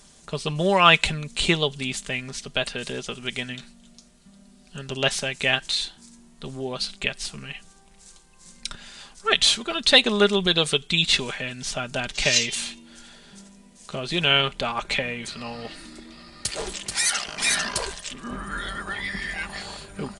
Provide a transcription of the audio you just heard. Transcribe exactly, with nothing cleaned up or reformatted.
Because the more I can kill of these things, the better it is at the beginning. And the less I get, the worse it gets for me. Right, we're gonna take a little bit of a detour here inside that cave. Because, you know, dark caves and all. Oh,